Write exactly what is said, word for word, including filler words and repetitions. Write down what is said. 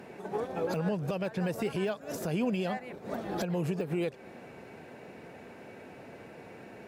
المنظمات المسيحية الصهيونية الموجودة في